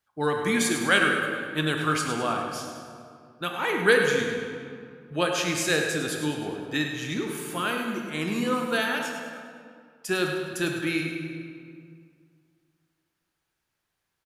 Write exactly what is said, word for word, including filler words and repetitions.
or abusive rhetoric in their personal lives. Now, I read you what she said to the school board. Did you find any of that to, to be